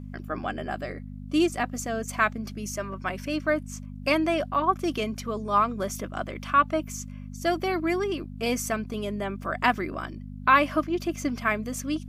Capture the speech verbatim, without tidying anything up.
from one another. These episodes happen to be some of my favorites, and they all dig into a long list of other topics, so there really is something in them for everyone. I hope you take some time this week